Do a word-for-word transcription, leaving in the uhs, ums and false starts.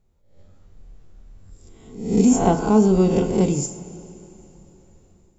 триста отказывают тракторист